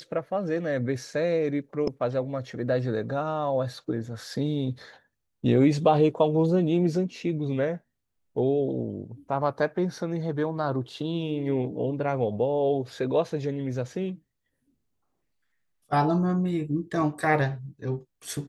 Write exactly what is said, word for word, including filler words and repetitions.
para fazer, né? Ver série, pro- fazer alguma atividade legal, as coisas assim. E eu esbarrei com alguns animes antigos, né? Ou tava até pensando em rever um Narutinho, ou um Dragon Ball. Você gosta de animes assim? Fala, meu amigo. Então, cara, eu